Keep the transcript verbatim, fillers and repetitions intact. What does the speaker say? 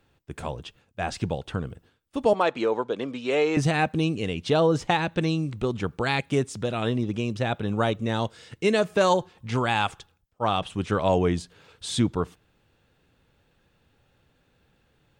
the college basketball tournament. Football might be over, but N B A is happening, N H L is happening. Build your brackets, bet on any of the games happening right now. N F L draft props, which are always super fun.